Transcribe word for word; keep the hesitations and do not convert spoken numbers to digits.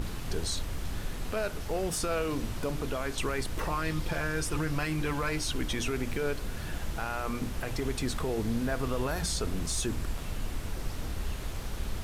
But also Dumper Dice Race, Prime Pairs, the Remainder Race, which is really good. Um, activities called Nevertheless and Soup.